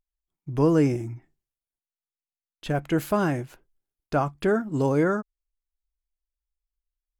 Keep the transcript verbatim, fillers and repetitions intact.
Bullying. Chapter five. Doctor, Lawyer,